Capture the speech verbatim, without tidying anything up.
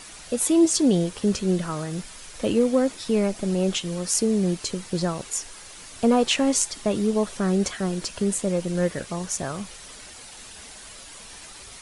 It seems to me, continued Holland, that your work here at the mansion will soon lead to results, and I trust that you will find time to consider the murder also.